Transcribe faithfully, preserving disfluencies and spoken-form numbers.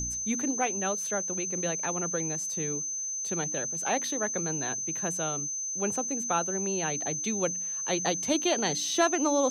You can write notes throughout the week and be like, I want to bring this to to my therapist. I actually recommend that because um, when something's bothering me, I, I do what I, I take it and I shove it in a little